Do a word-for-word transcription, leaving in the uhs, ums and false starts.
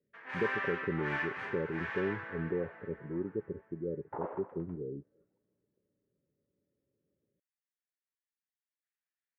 Dopo qualche mese, Sherrington andò a Strasburgo per studiare proprio con Weiss.